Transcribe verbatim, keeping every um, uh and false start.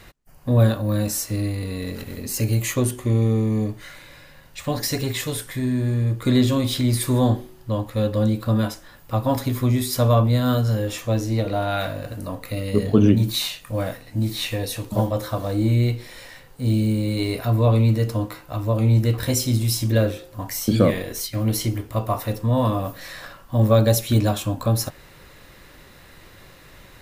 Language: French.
Ouais, ouais, c'est c'est quelque chose que je pense que c'est quelque chose que que les gens utilisent souvent donc euh, dans l'e-commerce. Par contre, il faut juste savoir bien euh, choisir la donc Le euh, produit. niche, ouais, niche euh, sur quoi on Ouais. va travailler et avoir une idée donc avoir une idée précise du ciblage. Donc C'est si ça. euh, si on ne cible pas parfaitement, euh, on va gaspiller de l'argent comme ça.